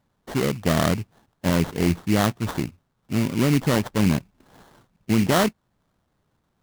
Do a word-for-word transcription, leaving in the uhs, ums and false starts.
to God as a theocracy. Now, let me try to explain that. When God